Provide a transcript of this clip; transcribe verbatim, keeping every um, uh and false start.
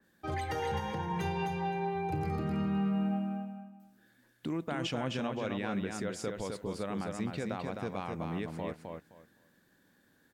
درود بر شما جناب آریان، بسیار سپاسگزارم از اینکه دعوت برنامه فارسی